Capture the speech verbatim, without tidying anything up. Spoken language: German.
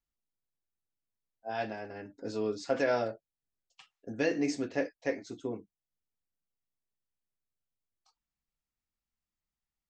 Nein, nein, nein. Also, das hat ja in Welt nichts mit Te Tekken zu tun.